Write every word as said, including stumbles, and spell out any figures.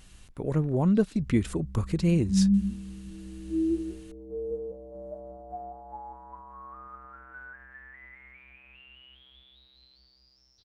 But what a wonderfully beautiful book it is.